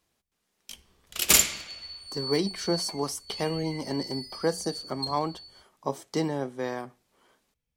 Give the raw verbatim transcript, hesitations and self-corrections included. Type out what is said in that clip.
The waitress was carrying an impressive amount of dinnerware.